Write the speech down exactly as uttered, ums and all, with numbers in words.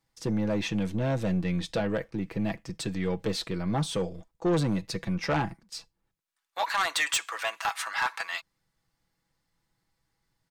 stimulation of nerve endings directly connected to the orbiscular muscle, causing it to contract. What can I do to prevent that from happening?